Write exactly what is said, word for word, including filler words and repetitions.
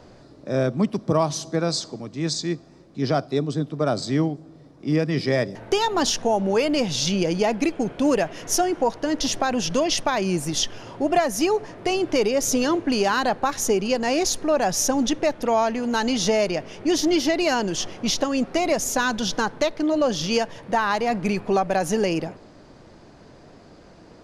é, muito prósperas, como disse, que já temos entre o Brasil e a Nigéria. Temas como energia e agricultura são importantes para os dois países. O Brasil tem interesse em ampliar a parceria na exploração de petróleo na Nigéria. E os nigerianos estão interessados na tecnologia da área agrícola brasileira.